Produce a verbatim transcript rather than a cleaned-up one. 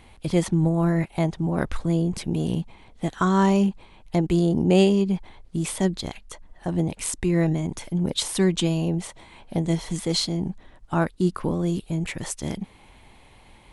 it is more and more plain to me that I am being made the subject of an experiment in which Sir James and the physician are equally interested.